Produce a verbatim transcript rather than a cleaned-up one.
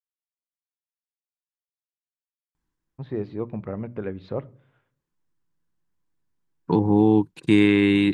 Si decido comprarme el televisor. Ok,